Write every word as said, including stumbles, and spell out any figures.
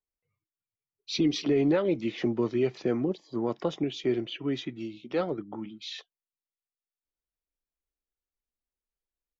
S yimeslayen-a i d-yekcem Buḍyaf tamurt d waṭas n usirem swayes i d-yegla deg wul-is.